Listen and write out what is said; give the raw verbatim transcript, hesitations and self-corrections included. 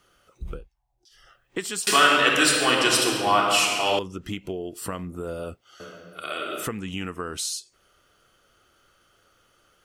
But it's just fun at this point just to watch all of the people from the uh, from the universe